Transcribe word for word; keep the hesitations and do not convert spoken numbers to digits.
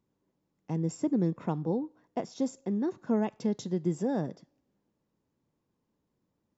and the cinnamon crumble adds just enough character to the dessert